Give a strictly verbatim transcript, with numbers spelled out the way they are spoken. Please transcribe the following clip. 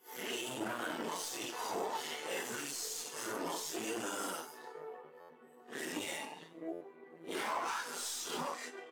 Any man must be caught, every secret must be unearthed. In the end, you're like a stomach.